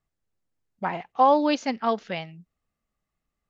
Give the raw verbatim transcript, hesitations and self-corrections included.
Right. Always and often.